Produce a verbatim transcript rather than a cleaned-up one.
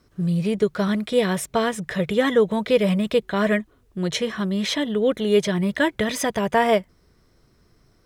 मेरी दुकान के आसपास घटिया लोगों के रहने के कारण मुझे हमेशा लूट लिए जाने का डर सताता है।